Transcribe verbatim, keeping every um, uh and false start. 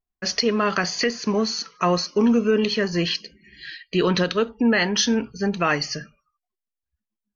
Das Thema Rassismus aus ungewöhnlicher Sicht. Die unterdrückten Menschen sind Weiße.